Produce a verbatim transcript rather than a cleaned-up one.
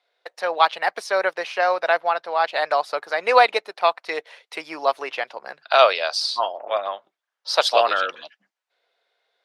to watch an episode of the show that I've wanted to watch, and also because I knew I'd get to talk to, to you lovely gentlemen. Oh, yes. Oh, wow. Such lovely gentlemen.